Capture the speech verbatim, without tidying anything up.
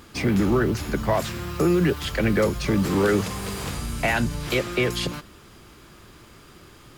through the roof. The cost of food is going to go through the roof. And it, it's